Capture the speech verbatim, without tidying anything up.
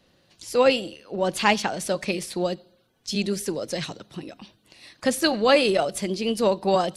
所以我才小的时候可以说基督是我最好的朋友。可是我也有曾经做过